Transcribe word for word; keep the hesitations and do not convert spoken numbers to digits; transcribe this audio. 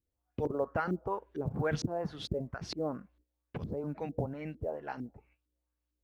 Por lo tanto, la fuerza de sustentación posee un componente adelante.